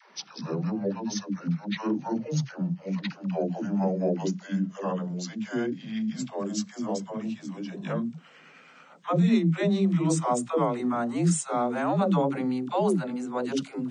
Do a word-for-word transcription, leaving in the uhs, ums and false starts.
Сказаем могли да се приклуче врхунским музичkim tokovima u oblasti rane muzike i istorijski zasnovanih izvođenja. Mada je i pre njih bilo sastava, ali manjih sa veoma dobrim i pouzdanim izvođačkim